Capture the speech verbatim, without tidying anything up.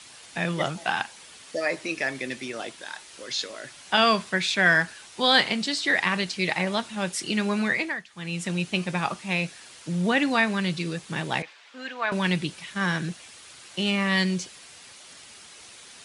I love that. So I think I'm gonna be like that for sure. Oh, for sure. Well, and just your attitude. I love how it's, you know, when we're in our twenties and we think about, okay, what do I want to do with my life? Who do I want to become? And